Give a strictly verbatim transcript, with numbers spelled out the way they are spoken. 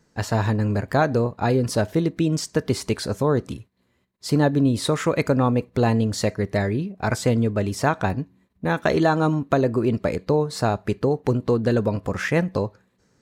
Asahan ng merkado ayon sa Philippine Statistics Authority. Sinabi ni Socio-Economic Planning Secretary Arsenio Balisacan na kailangan palaguin pa ito sa seven point two percent